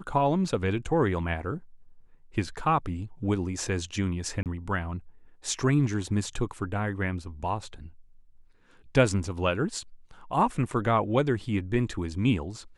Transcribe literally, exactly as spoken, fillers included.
columns of editorial matter. His copy, wittily says Junius Henry Brown, strangers mistook for diagrams of Boston. Dozens of letters, often forgot whether he had been to his meals,